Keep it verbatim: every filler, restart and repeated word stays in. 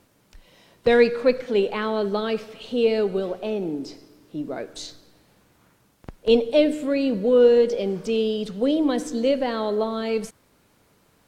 Very quickly, our life here will end, he wrote. In every word and deed, we must live our lives